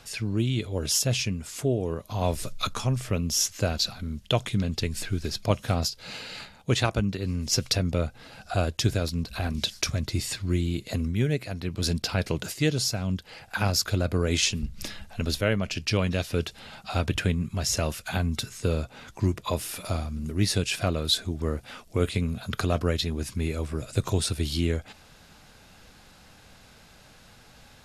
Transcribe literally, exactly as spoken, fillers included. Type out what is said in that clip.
three or session four of a conference that I'm documenting through this podcast, which happened in September uh, two thousand twenty-three in Munich, and it was entitled Theatre Sound as Collaboration. And it was very much a joint effort uh, between myself and the group of um, research fellows who were working and collaborating with me over the course of a year.